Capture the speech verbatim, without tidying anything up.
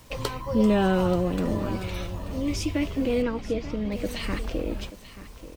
No, I don't want it. I want to see if I can get an L P S in like a package.